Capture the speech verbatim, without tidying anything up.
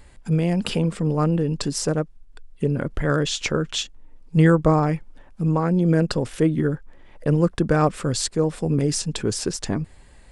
A man came from London to set up in a parish church nearby, a monumental figure, and looked about for a skillful mason to assist him.